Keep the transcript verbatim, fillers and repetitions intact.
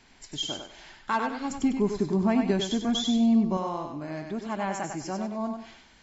شد. قرار هست که گفتگوهایی داشته باشیم با دو تا از عزیزانمون